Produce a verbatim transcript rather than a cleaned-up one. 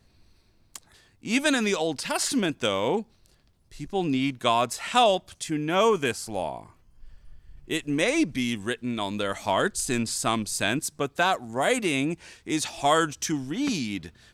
Even in the Old Testament, though, people need God's help to know this law. It may be written on their hearts in some sense, but that writing is hard to read